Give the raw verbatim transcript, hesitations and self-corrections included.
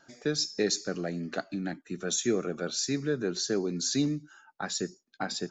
és per la inactivació reversible del seu enzim acetilcolina.